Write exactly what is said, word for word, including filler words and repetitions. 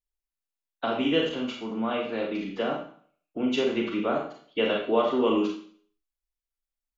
Havia de transformar i rehabilitar un jardí privat i adequar-lo a l'ús.